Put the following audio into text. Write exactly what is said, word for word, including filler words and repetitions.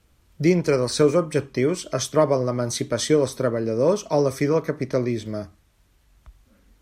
Dintre dels seus objectius es troben l'emancipació dels treballadors o la fi del capitalisme.